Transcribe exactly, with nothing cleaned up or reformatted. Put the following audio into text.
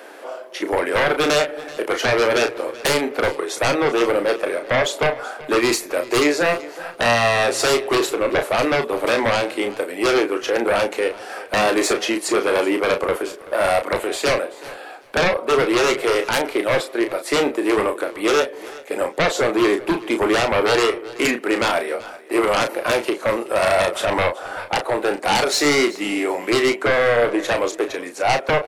Ci vuole ordine e perciò abbiamo detto entro quest'anno devono mettere a posto le liste d'attesa, eh, se questo non lo fanno dovremmo anche intervenire riducendo anche eh, l'esercizio della libera profes- eh, professione. Però devo dire che anche i nostri pazienti devono capire che non possono dire tutti vogliamo avere il primario, devono anche, anche con, eh, diciamo, accontentarsi di un medico diciamo, specializzato